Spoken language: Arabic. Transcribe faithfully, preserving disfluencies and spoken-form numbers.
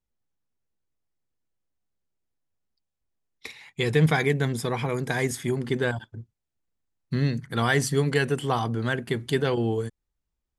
هي تنفع جدا بصراحة لو انت عايز في يوم كده. امم لو عايز في يوم كده تطلع بمركب كده